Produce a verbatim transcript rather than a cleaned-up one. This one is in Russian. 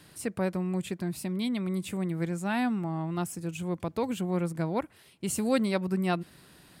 Поэтому мы учитываем все мнения, мы ничего не вырезаем. У нас идет живой поток, живой разговор. И сегодня я буду не одна.